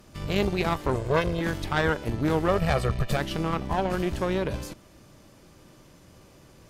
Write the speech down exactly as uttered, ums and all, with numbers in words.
And we offer one-year tire and wheel road hazard protection on all our new Toyotas.